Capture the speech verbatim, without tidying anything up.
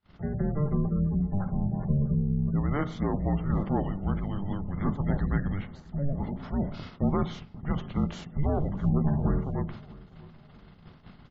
I mean, that's uh, most people probably regularly learn when you're making making this smooth as a fruit. Well, that's just, it's normal to get away from it.